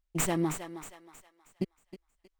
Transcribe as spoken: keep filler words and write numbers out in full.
examen,